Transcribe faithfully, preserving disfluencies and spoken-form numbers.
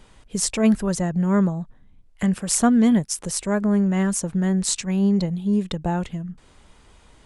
His strength was abnormal, and for some minutes the struggling mass of men strained and heaved about him.